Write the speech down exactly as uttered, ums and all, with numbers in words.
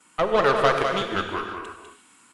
I wonder if I could meet your group.